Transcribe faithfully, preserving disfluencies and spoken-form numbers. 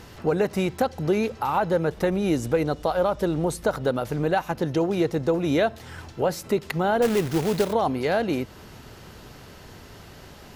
والتي تقضي عدم التمييز بين الطائرات المستخدمة في الملاحة الجوية الدولية، واستكمالا للجهود الرامية